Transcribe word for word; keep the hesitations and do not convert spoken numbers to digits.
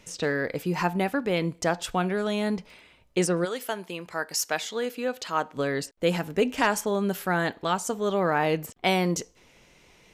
If you have never been, Dutch Wonderland is a really fun theme park, especially if you have toddlers. They have a big castle in the front, lots of little rides, and